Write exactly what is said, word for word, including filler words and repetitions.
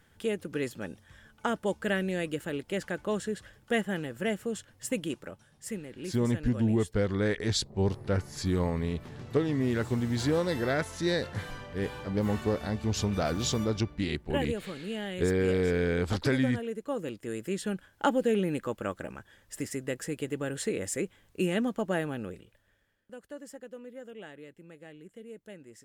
και του Brisbane. Από κρανιοεγκεφαλικές κακώσεις πέθανε βρέφος στην Κύπρο. Συνελήφθησαν οι γονείς. Per le esportazioni. Toglimi la condivisione, grazie. E abbiamo anche un sondaggio, sondaggio Piepoli. Ραδιοφωνία ες μπι ες. Eh, fratelli... Το αναλυτικό δελτίο ειδήσεων από το ελληνικό πρόγραμμα. Στη σύνταξη και την παρουσίαση η Έμα Παπαεμμανουήλ. οκτώ δισεκατομμύρια δολάρια, τη μεγαλύτερη επένδυση